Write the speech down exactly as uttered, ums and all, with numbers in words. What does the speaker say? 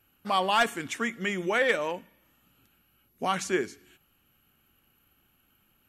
my life and treat me well, watch this.